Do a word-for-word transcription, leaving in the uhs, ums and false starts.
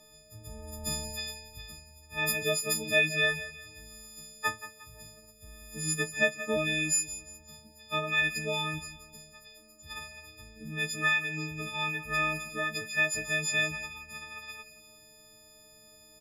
In the categories Alright one. This man is on the ground, grab the chance attention.